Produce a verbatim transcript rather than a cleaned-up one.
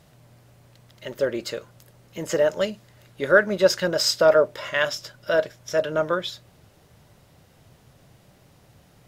and thirty-two. Incidentally, you heard me just kind of stutter past a set of numbers?